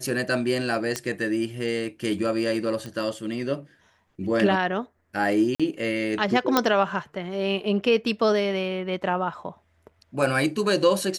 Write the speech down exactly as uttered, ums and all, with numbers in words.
mencioné también la vez que te dije que yo había ido a los Estados Unidos. Bueno, Claro. ahí eh, Allá tuve, cómo trabajaste, ¿En, en qué tipo de, de- de trabajo? bueno, ahí tuve dos